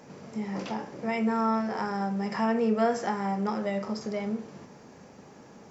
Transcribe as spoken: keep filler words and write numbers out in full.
Yeah, but right now uh my current neighbours are not very close to them